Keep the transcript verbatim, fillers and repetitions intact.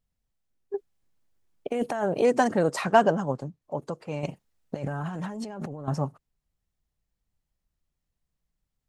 일단, 일단 그래도 자각은 하거든. 어떻게 내가 한 한 시간 보고 나서